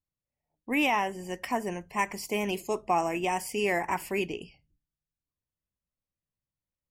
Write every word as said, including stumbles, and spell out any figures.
Riaz is a cousin of Pakistani footballer Yasir Afridi.